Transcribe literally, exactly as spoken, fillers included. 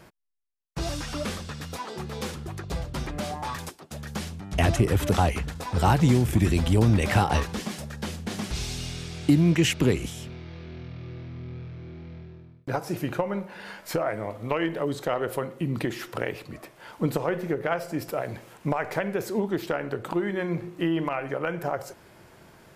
R T F drei, Radio für die Region Neckaralb. Im Gespräch. Herzlich willkommen zu einer neuen Ausgabe von Im Gespräch mit. Unser heutiger Gast ist ein markantes Urgestein der Grünen, ehemaliger Landtags